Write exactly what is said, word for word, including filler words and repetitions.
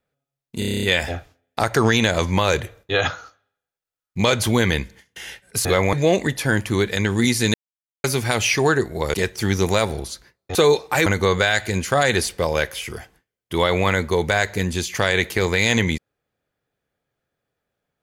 Yeah. yeah. Ocarina of Mud. Yeah. Mud's Women. So I won't return to it. And the reason, because of how short it was, get through the levels. So I want to go back and try to spell extra. Do I want to go back and just try to kill the enemies?